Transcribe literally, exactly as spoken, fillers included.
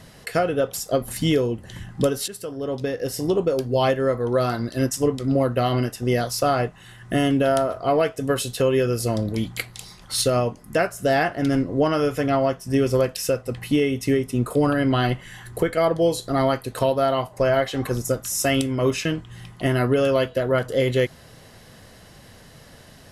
cut it up upfield, but it's just a little bit, it's a little bit wider of a run, and it's a little bit more dominant to the outside. And uh, I like the versatility of the zone weak. So that's that. And then one other thing I like to do is I like to set the P A two eighteen corner in my quick audibles, and I like to call that off play action because it's that same motion, and I really like that right to A J.